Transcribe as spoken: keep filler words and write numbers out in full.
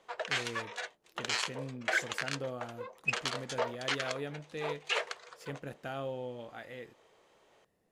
eh, que te estén forzando a cumplir metas diarias. Obviamente siempre ha estado, eh,